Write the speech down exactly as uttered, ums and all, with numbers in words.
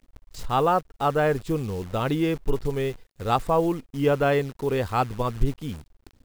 সালাত আদায়ের জন্য দাঁড়িয়ে প্রথমে রাফঊল ইয়াদায়েন করে হাত বাঁধবে কি